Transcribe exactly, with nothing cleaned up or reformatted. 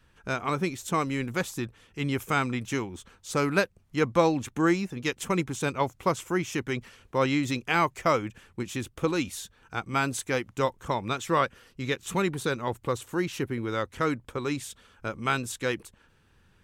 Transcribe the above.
Uh, and I think it's time you invested in your family jewels. So let your bulge breathe and get twenty percent off plus free shipping by using our code, which is police at manscaped dot com. That's right, you get twenty percent off plus free shipping with our code police at manscaped